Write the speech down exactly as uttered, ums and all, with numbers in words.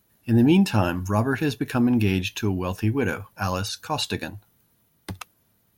In the meantime, Robert has become engaged to a wealthy widow, Alice Costigan.